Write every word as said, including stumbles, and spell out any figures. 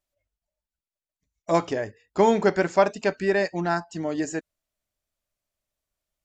Ok, comunque per farti capire un attimo gli esercizi.